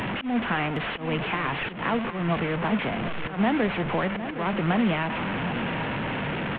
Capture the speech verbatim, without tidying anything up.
More time to stow away cash without going over your budget. Our members report that Rocket Money app